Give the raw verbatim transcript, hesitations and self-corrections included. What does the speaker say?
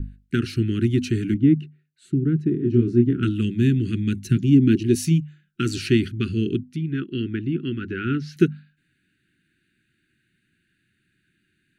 در شماره چهل و یک صورت اجازه علامه محمد تقی مجلسی از شیخ بهاءالدین عاملی آمده است